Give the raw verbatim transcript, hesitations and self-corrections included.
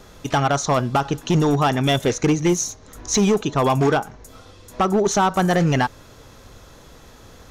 Itang rason bakit kinuha ng Memphis Grizzlies si Yuki Kawamura. Pag-uusapan na rin nga na